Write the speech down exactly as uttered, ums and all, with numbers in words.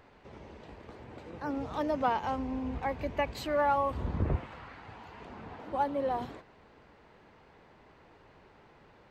ang ano ba, ang architectural kuan nila.